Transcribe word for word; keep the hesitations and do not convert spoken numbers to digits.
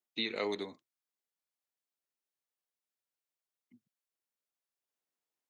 كتير أوي دول.